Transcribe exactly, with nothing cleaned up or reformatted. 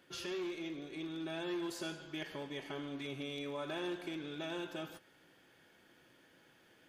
شيء إلا يسبح بحمده ولكن لا تفقهون